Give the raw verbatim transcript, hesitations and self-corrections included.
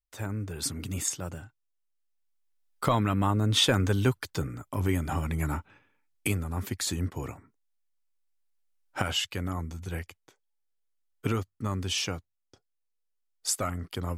Tänder som gnisslade. Kameramannen kände lukten av enhörningarna innan han fick syn på dem. Härsken andedräkt, ruttnande kött, stanken av